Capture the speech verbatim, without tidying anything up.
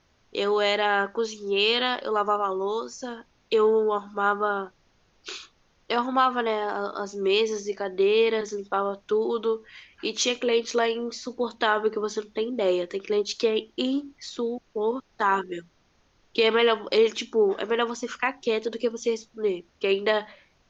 Eu era cozinheira, eu lavava a louça, eu arrumava, eu arrumava, né, a- as mesas e cadeiras, limpava tudo. E tinha cliente lá insuportável que você não tem ideia. Tem cliente que é insuportável. Que é melhor, ele, tipo, é melhor você ficar quieto do que você responder. Porque ainda